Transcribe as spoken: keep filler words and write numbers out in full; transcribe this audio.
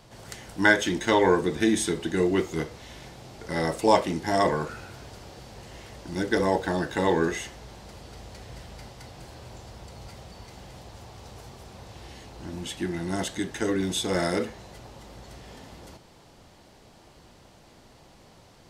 matching color of adhesive to go with the uh, flocking powder. And they've got all kind of colors. I'm just giving it a nice good coat inside.